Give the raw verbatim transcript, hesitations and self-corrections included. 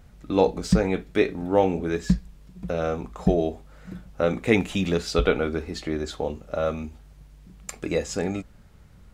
lock. There's something a bit wrong with this um, core. Um, it came keyless, so I don't know the history of this one. Um, but yeah, something